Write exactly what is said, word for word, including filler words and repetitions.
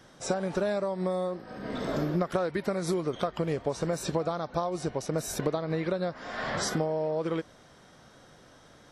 Sa jednim trenerom na kraju je bitan rezultat, kako nije. Posle meseci i po dana pauze, posle meseci i po dana neigranja smo odigrali